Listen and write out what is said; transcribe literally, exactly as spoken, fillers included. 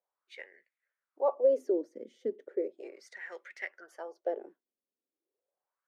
What resources should crew use to help protect themselves better?